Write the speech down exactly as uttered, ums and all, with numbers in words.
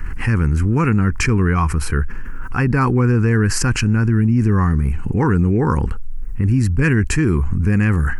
Heavens, what an artillery officer! I doubt whether there is such another in either army, or in the world. And he's better, too, than ever.